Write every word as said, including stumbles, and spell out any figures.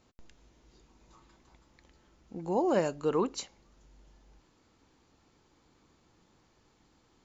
голая грудь